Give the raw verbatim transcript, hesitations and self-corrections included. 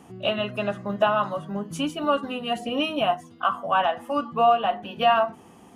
en el que nos juntábamos muchísimos niños y niñas a jugar al fútbol, al pillao,